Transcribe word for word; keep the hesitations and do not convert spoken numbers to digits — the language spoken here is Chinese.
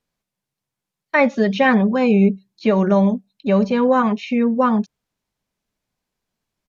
太子站位于九龙油尖旺区旺角。